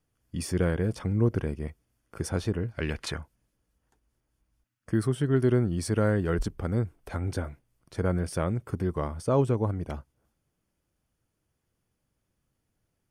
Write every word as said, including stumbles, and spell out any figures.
이스라엘의 장로들에게 그 사실을 알렸죠. 그 소식을 들은 이스라엘 열 지파는 당장 제단을 쌓은 그들과 싸우자고 합니다.